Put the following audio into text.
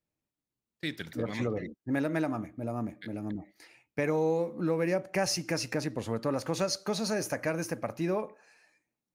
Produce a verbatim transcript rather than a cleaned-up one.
Sí, te, te Pero sí lo vería. Me la, me la mamé, me la mamé, sí. me la mamé. Pero lo vería casi, casi, casi por sobre todas las cosas. Cosas a destacar de este partido.